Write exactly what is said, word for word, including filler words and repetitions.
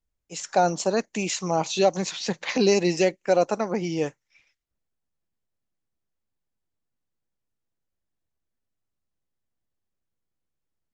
इसका आंसर है तीस मार्च, जो आपने सबसे पहले रिजेक्ट करा था ना, वही है।